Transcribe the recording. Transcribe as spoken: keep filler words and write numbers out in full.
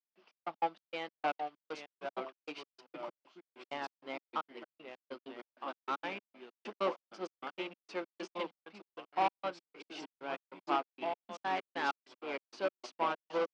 a homestand uh, homestand out down there on the delivered online to go to cleaning services and people with all of the issues, right? From property inside and out. They're so responsible.